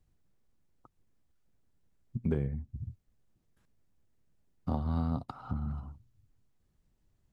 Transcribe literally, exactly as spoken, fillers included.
네. 아, 아,